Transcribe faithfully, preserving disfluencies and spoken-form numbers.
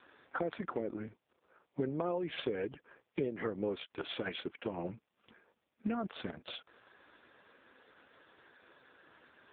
Consequently, when Molly said, in her most decisive tone, "Nonsense,"